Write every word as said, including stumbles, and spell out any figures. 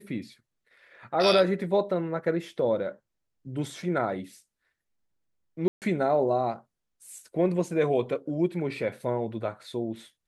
difícil. Agora, a gente voltando naquela história dos finais. No final lá, quando você derrota o último chefão do Dark Souls,